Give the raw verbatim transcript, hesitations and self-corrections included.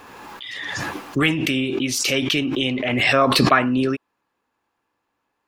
Rinty is taken in and helped by Neely.